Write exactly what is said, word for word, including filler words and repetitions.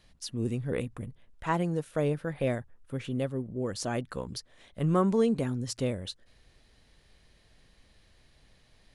smoothing her apron, patting the fray of her hair, for she never wore side combs, and mumbling down the stairs.